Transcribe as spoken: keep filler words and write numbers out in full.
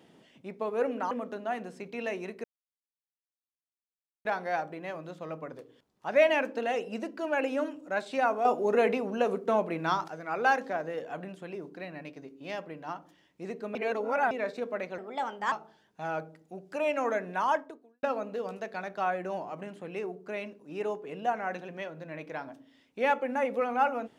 இப்போ வெறும் நாலு மட்டும்தான் இந்த சிட்டியில் இருக்கிறாங்க அப்படின்னே வந்து சொல்லப்படுது. அதே நேரத்தில் இதுக்கு மேலேயும் ரஷ்யாவை ஒரு அடி உள்ளே விட்டோம் அப்படின்னா அது நல்லா இருக்காது அப்படின்னு சொல்லி உக்ரைன் நினைக்குது. ஏன் அப்படின்னா இதுக்கு மேலே ரஷ்ய படைகள் உள்ள வந்தா உக்ரைனோட நாட்டுக்குள்ள வந்து வந்த கணக்காயிடும் அப்படின்னு சொல்லி உக்ரைன், யூரோப் எல்லா நாடுகளுமே வந்து நினைக்கிறாங்க. ஏன் அப்படின்னா இவ்வளவு நாள் வந்து